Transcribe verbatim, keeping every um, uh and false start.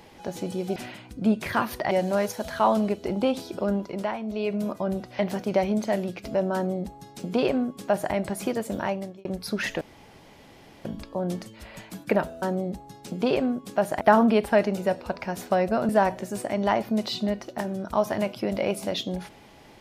dass sie dir die Kraft, ein neues Vertrauen gibt in dich und in dein Leben und einfach die dahinter liegt, wenn man dem, was einem passiert ist im eigenen Leben, zustimmt. Und genau, an dem, was darum geht es heute in dieser Podcast-Folge. Und sagt, es ist ein Live-Mitschnitt ähm, aus einer Q and A-Session